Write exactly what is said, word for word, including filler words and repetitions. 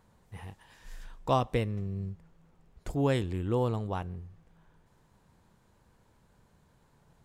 นะฮะก็เป็นถ้วยหรือโล่รางวัล